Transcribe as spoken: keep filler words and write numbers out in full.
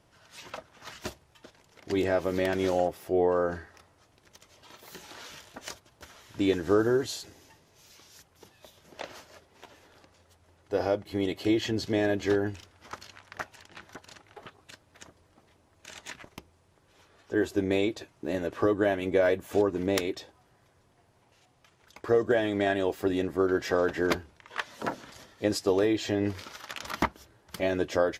We have a manual for the inverters, the Hub Communications Manager. There's the Mate and the programming guide for the Mate. Programming manual for the inverter charger, installation, and the charge